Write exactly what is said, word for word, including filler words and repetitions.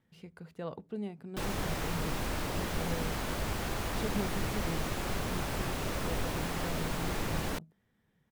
Jako chtěla úplně jako na všechno